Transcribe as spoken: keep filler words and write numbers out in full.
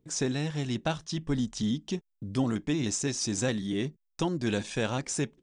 L R et les partis politiques, dont le P S et ses alliés, tentent de la faire accepter.